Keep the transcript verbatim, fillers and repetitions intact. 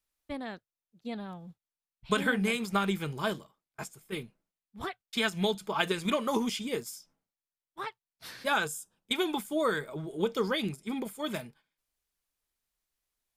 been a, you know... But her name's not even Lila. That's the thing. What? She has multiple identities. We don't know who she is. What? Yes. Even before, with the rings, even before then.